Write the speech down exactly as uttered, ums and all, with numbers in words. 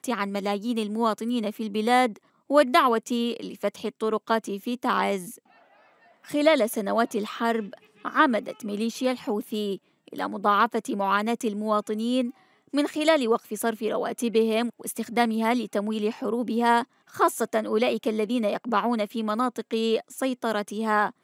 عن ملايين المواطنين في البلاد والدعوة لفتح الطرقات في تعز. خلال سنوات الحرب عمدت ميليشيا الحوثي إلى مضاعفة معاناة المواطنين من خلال وقف صرف رواتبهم واستخدامها لتمويل حروبها، خاصة أولئك الذين يقبعون في مناطق سيطرتها